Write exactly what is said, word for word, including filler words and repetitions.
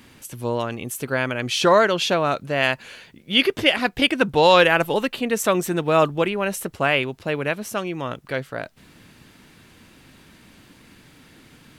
Festival on Instagram, and I'm sure it'll show up there. You could p- have pick of the board out of all the Kinder songs in the world. What do you want us to play? We'll play whatever song you want. Go for it.